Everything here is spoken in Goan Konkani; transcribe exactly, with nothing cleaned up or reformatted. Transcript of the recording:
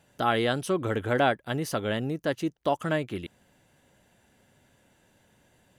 ताळयांचो घडघडाट आनी सगळ्यांनी ताची तोखणाय केली.